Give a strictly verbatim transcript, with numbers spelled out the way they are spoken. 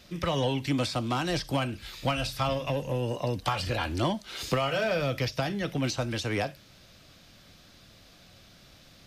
Sempre l'última setmana és quan, quan es fa el, el, el pas gran, no? Però ara aquest any ha començat més aviat.